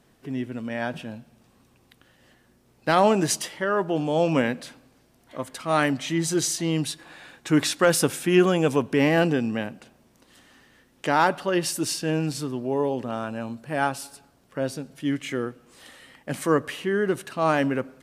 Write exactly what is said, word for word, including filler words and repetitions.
can even imagine. Now in this terrible moment of time, Jesus seems to express a feeling of abandonment. God placed the sins of the world on him, past, present, future, and for a period of time it appears